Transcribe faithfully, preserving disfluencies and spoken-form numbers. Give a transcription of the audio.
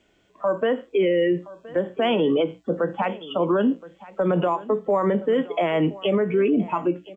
purpose is the same. It's to protect children from adult performances and imagery in public